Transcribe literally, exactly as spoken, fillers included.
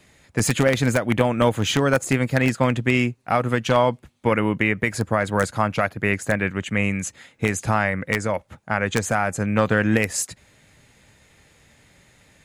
The situation is that we don't know for sure that Stephen Kenny is going to be out of a job, but it would be a big surprise were his contract to be extended, which means his time is up. And it just adds another list